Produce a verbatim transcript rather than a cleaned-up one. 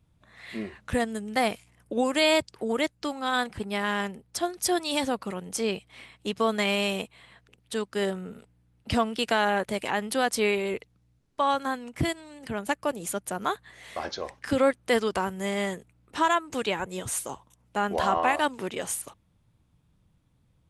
응, 그랬는데 오래 오랫동안 그냥 천천히 해서 그런지 이번에 조금 경기가 되게 안 좋아질 뻔한 큰 그런 사건이 있었잖아? 맞아. 그럴 때도 나는 파란불이 아니었어. 난 다 와, 빨간불이었어.